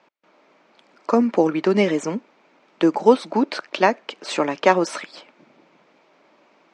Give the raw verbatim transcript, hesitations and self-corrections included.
Comme pour lui donner raison, de grosses gouttes claquent sur la carrosserie.